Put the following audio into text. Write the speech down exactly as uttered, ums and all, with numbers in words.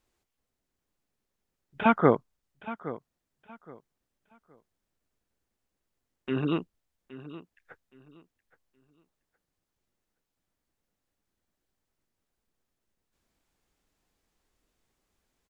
D'accord, d'accord, d'accord, d'accord. Mhm, mhm, mhm, mhm.